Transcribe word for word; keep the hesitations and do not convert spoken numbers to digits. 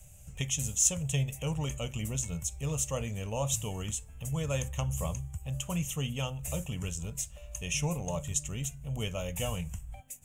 pictures of seventeen elderly Oakleigh residents illustrating their life stories and where they have come from, and twenty-three young Oakleigh residents, their shorter life histories and where they are going.